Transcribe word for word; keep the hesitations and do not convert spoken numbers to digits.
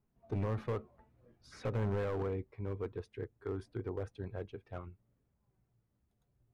The Norfolk Southern Railway Kenova District goes through the western edge of town.